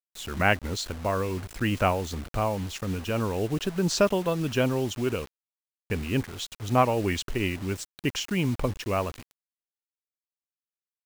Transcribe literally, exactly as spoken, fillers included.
Sir Magnus had borrowed three thousand pounds from the general, which had been settled on the general's widow, and the interest was not always paid with extreme punctuality.